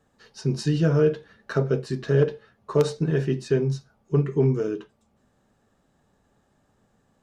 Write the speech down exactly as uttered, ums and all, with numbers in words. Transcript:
sind Sicherheit, Kapazität, Kosteneffizienz und Umwelt.